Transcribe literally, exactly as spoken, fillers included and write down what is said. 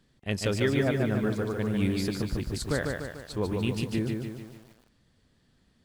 And so, and so here we have the numbers that we're going to use to complete the square. So what we need to do